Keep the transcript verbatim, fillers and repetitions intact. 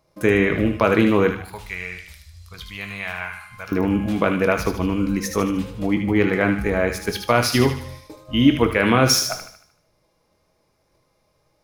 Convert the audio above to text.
de un padrino de lujo que pues viene a darle un, un banderazo con un listón muy, muy elegante a este espacio, y porque además